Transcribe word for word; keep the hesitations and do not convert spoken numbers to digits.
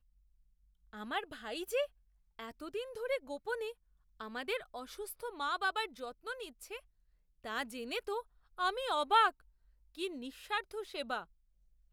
আমার ভাই যে এতদিন ধরে গোপনে আমাদের অসুস্থ মা বাবার যত্ন নিচ্ছে তা জেনে তো আমি অবাক! কি নিঃস্বার্থ সেবা!